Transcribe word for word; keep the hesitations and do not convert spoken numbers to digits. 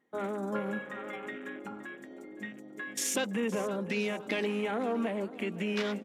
सदरां दियां कणियां महकदियां